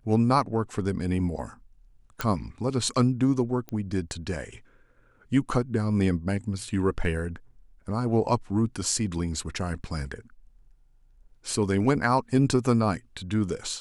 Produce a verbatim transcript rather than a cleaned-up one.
will not work for them anymore. Come, let us undo the work we did today. You cut down the embankments you repaired, and I will uproot the seedlings which I planted." So they went out into the night to do this.